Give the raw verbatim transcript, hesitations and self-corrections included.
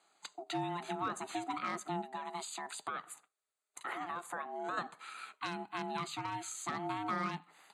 doing what he wants. Like, he's been asking to go to this surf spot, I don't know, for a month. And, and yesterday, Sunday night,